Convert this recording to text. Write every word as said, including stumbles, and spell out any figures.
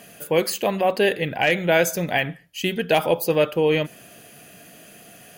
Volkssternwarte in Eigenleistung ein Schiebedachobservatorium.